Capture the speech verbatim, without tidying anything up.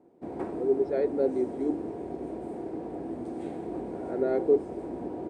واللي بيساعدنا اليوتيوب. انا كنت